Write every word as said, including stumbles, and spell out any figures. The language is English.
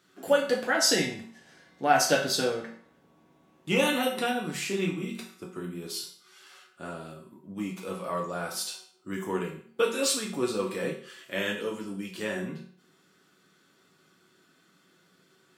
quite depressing last episode. Yeah, I had kind of a shitty week the previous uh, week of our last recording. But this week was okay. And over the weekend,